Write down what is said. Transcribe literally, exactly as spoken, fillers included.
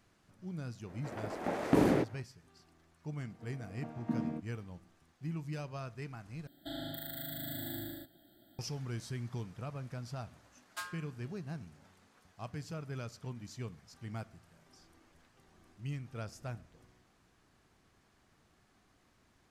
Unas lloviznas pocas veces, como en plena época de invierno, diluviaba de manera. Los hombres se encontraban cansados, pero de buen ánimo, a pesar de las condiciones climáticas. Mientras tanto,